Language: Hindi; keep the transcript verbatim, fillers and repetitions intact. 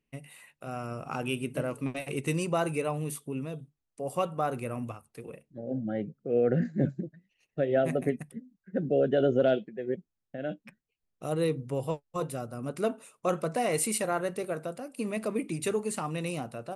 अ, आगे की तरफ मैं इतनी बार गिरा हूँ स्कूल में, बहुत बार गिरा हूँ भागते हुए। Oh my God. भाई आप तो फिर बहुत ज्यादा शरारती थे फिर, है ना? अरे बहुत ज्यादा मतलब। और पता है ऐसी शरारतें करता था कि मैं कभी टीचरों के सामने नहीं आता था।